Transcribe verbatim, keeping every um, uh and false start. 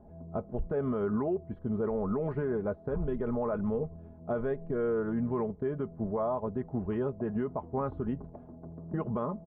a pour thème l'eau, puisque nous allons longer la Seine, mais également l'Allemont, avec une volonté de pouvoir découvrir des lieux parfois insolites, urbains,